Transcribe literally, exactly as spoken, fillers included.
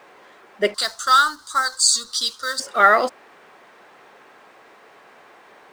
The Capron Park zookeepers are also